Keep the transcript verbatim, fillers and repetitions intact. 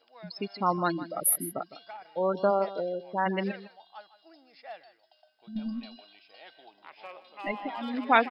İsviçre Alman gibi aslında. Orada e, kendini yani kendini farklı